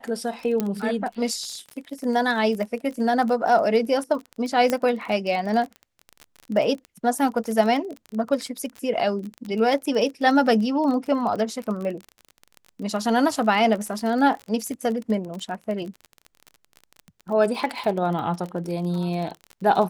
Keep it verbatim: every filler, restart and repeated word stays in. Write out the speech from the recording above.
اكل صحي ومفيد. عارفة، مش فكرة ان انا عايزة، فكرة ان انا ببقى اوريدي اصلا مش عايزة كل حاجة. يعني انا بقيت مثلا كنت زمان باكل شيبسي كتير قوي، دلوقتي بقيت لما بجيبه ممكن ما اقدرش اكمله، مش عشان انا شبعانة بس عشان انا نفسي اتثبت منه، مش عارفة ليه. هو دي حاجة حلوة انا اعتقد، يعني ده